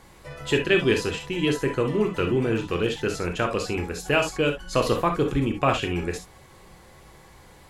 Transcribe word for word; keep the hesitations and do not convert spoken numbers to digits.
Ce trebuie să știi este că multă lume își dorește să înceapă să investească sau să facă primii pași în investiții.